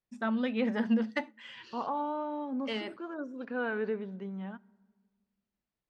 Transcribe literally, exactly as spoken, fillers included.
İstanbul'a geri döndüm. A, a! Nasıl bu Evet. kadar hızlı karar verebildin ya?